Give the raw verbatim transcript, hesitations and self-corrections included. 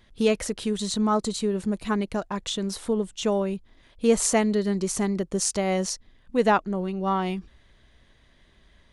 He executed a multitude of mechanical actions full of joy. He ascended and descended the stairs, without knowing why.